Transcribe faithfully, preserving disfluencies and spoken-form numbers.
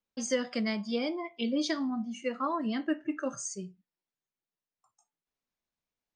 La Budweiser canadienne est légèrement différent et un peu plus corsé.